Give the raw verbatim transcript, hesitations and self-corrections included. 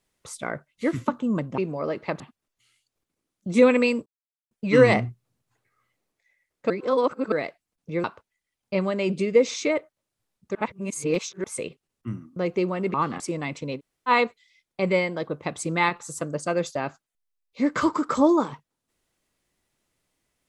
star. You're fucking Madonna. More like Pep. Do you know what I mean? You're mm-hmm. it. You're it. You're up. And when they do this shit, they're not going to see it. Mm-hmm. Like they wanted to be on us in nineteen eighty-five. And then like with Pepsi Max and some of this other stuff, you're Coca-Cola.